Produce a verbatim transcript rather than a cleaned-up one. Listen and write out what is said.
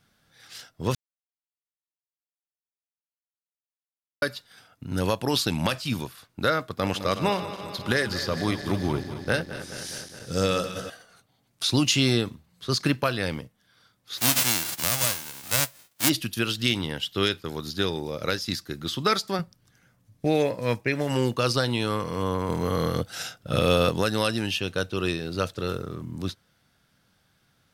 Вопросы мотивов, да, потому что одно цепляет за собой другое. Да? В случае со Скрипалями, в случае с Навальным, да, есть утверждение, что это вот сделало российское государство по прямому указанию Владимира Владимировича, который завтра выступит.